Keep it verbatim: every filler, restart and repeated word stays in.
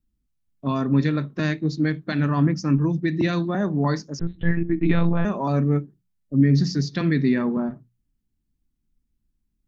और मुझे लगता है कि उसमें पैनोरामिक सनरूफ भी दिया हुआ है, वॉइस असिस्टेंट भी दिया हुआ है, और म्यूजिक सिस्टम भी दिया हुआ है।